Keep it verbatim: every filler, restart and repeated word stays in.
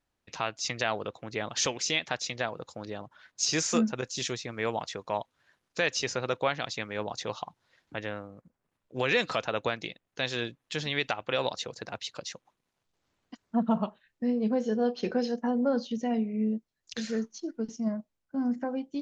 它侵占我的空间了。首先，它侵占我的空间了；其次，它的技术性没有网球高；再其次，它的观赏性没有网球好。反正我认可他的观点，但是就是因为打不了网球才打匹克球。所以你会觉得匹克球它的乐趣在于就是技术性更稍微低